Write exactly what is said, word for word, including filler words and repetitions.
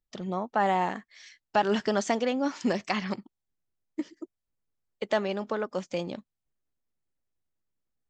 ¿no? Para, para los que no sean gringos, no es caro. Es también un pueblo costeño.